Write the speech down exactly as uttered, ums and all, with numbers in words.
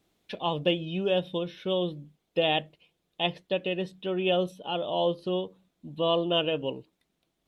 Of the U F O shows that extraterrestrials are also vulnerable.